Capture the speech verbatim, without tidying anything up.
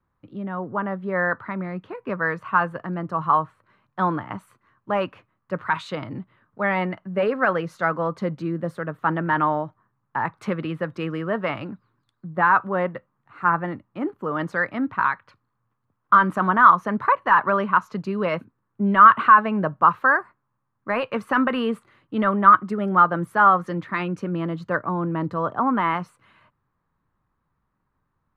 you know, one of your primary caregivers has a mental health illness like depression, wherein they really struggle to do the sort of fundamental activities of daily living, that would have an influence or impact on someone else. And part of that really has to do with not having the buffer, right? If somebody's, you know, not doing well themselves and trying to manage their own mental illness,